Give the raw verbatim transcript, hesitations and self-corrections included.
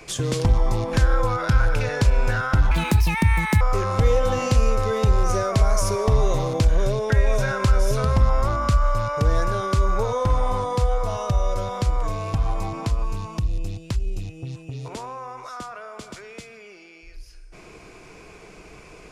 So now I cannot. It really brings out my soul. Brings out my soul. When the warm autumn breeze. Warm autumn breeze.